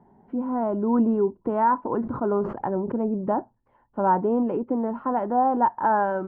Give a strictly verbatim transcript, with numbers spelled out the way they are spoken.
فيها لولي وبتاع، فقلت خلاص انا ممكن اجيب ده. فبعدين لقيت ان الحلق ده لا